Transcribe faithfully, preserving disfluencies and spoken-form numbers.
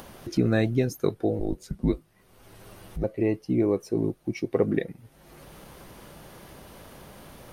Креативное агентство полного цикла накреативило целую кучу проблем.